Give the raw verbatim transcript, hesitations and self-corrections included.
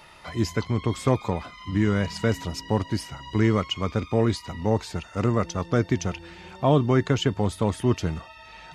istaknutog Sokola. Bio je svestran sportista, plivač, vaterpolista, bokser, rvač, atletičar, a odbojkaš je postao slučajno.